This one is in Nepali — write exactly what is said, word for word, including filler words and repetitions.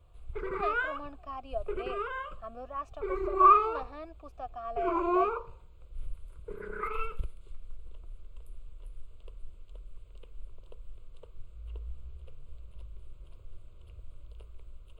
आक्रमणकारीहरूले हाम्रो राष्ट्रको सबै महान पुस्तकालयहरूलाई